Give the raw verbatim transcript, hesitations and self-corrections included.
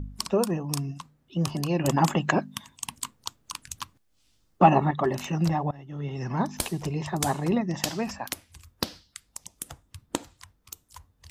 de un ingeniero en África para recolección de agua de lluvia y demás, que utiliza barriles de cerveza.